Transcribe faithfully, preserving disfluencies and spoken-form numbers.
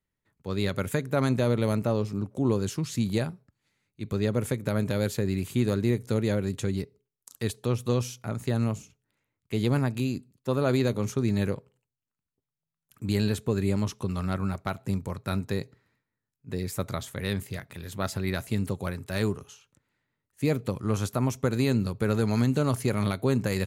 Podía perfectamente haber levantado el culo de su silla y podía perfectamente haberse dirigido al director y haber dicho, oye, estos dos ancianos que llevan aquí toda la vida con su dinero, bien les podríamos condonar una parte importante de esta transferencia, que les va a salir a ciento cuarenta euros. Cierto, los estamos perdiendo, pero de momento no cierran la cuenta y